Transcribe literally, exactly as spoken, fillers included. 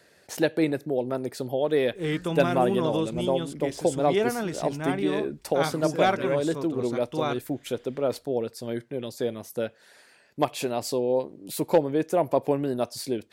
släppa in ett mål, men liksom ha det eh, den marginalen. Men de, de kommer alltid, alltid ta sina poäng. Jag är lite orolig att om vi fortsätter på det här spåret som vi har gjort nu de senaste matcherna så, så kommer vi trampa på en mina till slut.